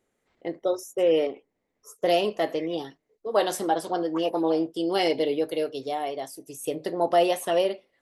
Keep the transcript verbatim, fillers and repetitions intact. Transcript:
Entonces, treinta tenía. Bueno, se embarazó cuando tenía como veintinueve, pero yo creo que ya era suficiente como para ella saber